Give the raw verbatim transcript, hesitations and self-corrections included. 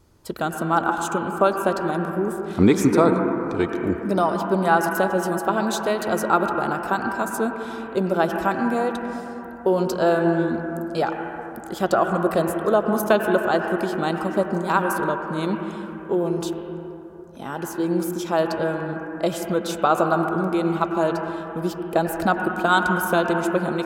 Ich habe ganz normal acht Stunden Vollzeit in meinem Beruf. Am nächsten Tag direkt? Oh. Genau, ich bin ja Sozialversicherungsfachangestellte, also arbeite bei einer Krankenkasse im Bereich Krankengeld. Und ähm, ja, ich hatte auch nur begrenzt Urlaub, musste halt vielleicht wirklich meinen kompletten Jahresurlaub nehmen. Und ja, deswegen musste ich halt ähm, echt mit sparsam damit umgehen und habe halt wirklich ganz knapp geplant und musste halt dementsprechend am nächsten